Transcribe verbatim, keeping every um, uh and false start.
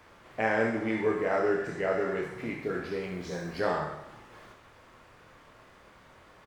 and we were gathered together with Peter, James, and John.